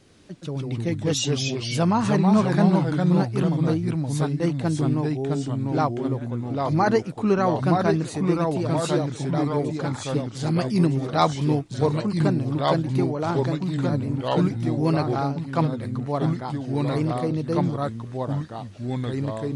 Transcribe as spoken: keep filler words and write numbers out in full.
wanda kai gashi zama hari no kan kan na irma mai irma sandai kan do no la polo amma da ikulura wa kan kan sai da ti an sai da ga kan zama ina mu da buno borkun kan kan te wala kan kan kulu wona ga kam da bora ga wona kai ne dai murak bora ga wona kai